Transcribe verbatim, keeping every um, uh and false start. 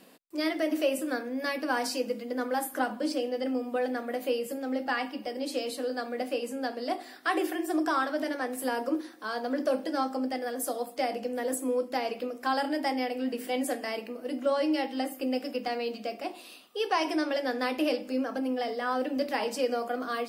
ഞാനിപ്പോ എന്റെ ഫേസ് നന്നായിട്ട് വാഷ് ചെയ്തിട്ടുണ്ട്. നമ്മൾ ആ സ്ക്രബ് ചെയ്യുന്നതിന് മുമ്പുള്ള നമ്മുടെ ഫേസും നമ്മൾ പാക്ക് ഇട്ടതിന് ശേഷമുള്ള നമ്മുടെ ഫേസും തമ്മിൽ ആ ഡിഫറൻസ് നമുക്ക് കാണുമ്പോൾ തന്നെ മനസ്സിലാകും. നമ്മൾ തൊട്ട് നോക്കുമ്പോൾ തന്നെ നല്ല സോഫ്റ്റ് ആയിരിക്കും, നല്ല സ്മൂത്ത് ആയിരിക്കും. കളറിന് തന്നെയാണെങ്കിൽ ഡിഫറൻസ് ഉണ്ടായിരിക്കും. ഒരു ഗ്ലോയിങ് ആയിട്ടുള്ള സ്കിന്നൊക്കെ കിട്ടാൻ വേണ്ടിയിട്ടൊക്കെ ഈ പാക്ക് നമ്മളെ നന്നായിട്ട് ഹെൽപ്പ് ചെയ്യും. അപ്പൊ നിങ്ങൾ എല്ലാവരും ഇത് ട്രൈ ചെയ്ത് നോക്കണം. ആഴ്ച